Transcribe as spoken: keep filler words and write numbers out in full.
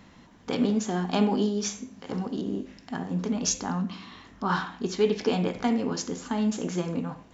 that means uh, M_O_E's M_O_E uh internet is down !wah! it's very difficult and that time it was the science exam you know